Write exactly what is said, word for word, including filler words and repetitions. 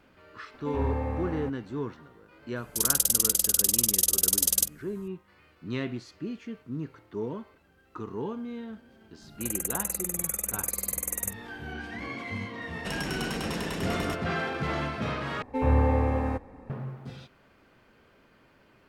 что более надежного и аккуратного сохранения трудовых сбережений не обеспечит никто, кроме сберегательных касс.